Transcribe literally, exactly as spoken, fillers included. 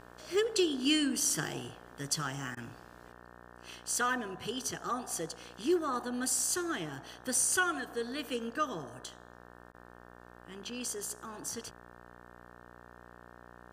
"Who do you say that I am?" Simon Peter answered, "You are the Messiah, the Son of the living God." And Jesus answered